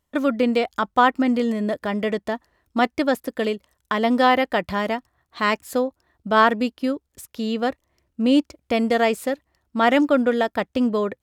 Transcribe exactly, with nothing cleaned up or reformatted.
വുഡിന്റെ അപ്പാർട്ട്മെന്റിൽ നിന്ന് കണ്ടെടുത്ത മറ്റ് വസ്തുക്കളിൽ അലങ്കാര കഠാര, hacksaw, barbecue skewer, meet tenderiser, മരം കൊണ്ടുള്ള കട്ടിംഗ് ബോർഡ്